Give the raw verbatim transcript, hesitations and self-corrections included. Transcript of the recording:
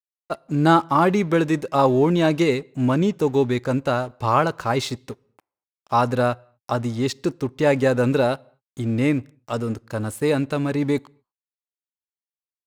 ನಾ ಆಡಿ ಬೆಳ್ದಿದ್ ಆ ಓಣ್ಯಾಗೇ ಮನಿ ತೊಗೊಬೇಕಂತ ಭಾಳ ಖಾಯ್ಷಿತ್ತು, ಆದ್ರ ಅದ್ ಎಷ್ಟ್ ತುಟ್ಯಾಗ್ಯಾದಂದ್ರ ಇನ್ನೇನ್ ಅದೊಂದ್ ಕನಸೇ ಅಂತ ಮರೀಬೇಕು.